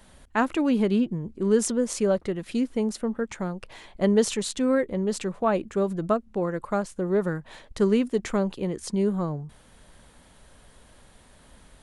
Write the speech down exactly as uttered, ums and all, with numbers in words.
After we had eaten, Elizabeth selected a few things from her trunk, and Mister Stewart and Mister White drove the buckboard across the river to leave the trunk in its new home.